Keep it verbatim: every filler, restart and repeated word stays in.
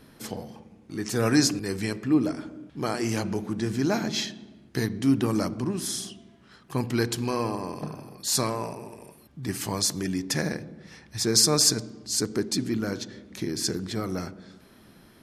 Fort. Les terroristes ne viennent plus là. Mais il y a beaucoup de villages perdus dans la brousse, complètement sans défense militaire. Et c'est sans ce, ce petit village que ces gens-là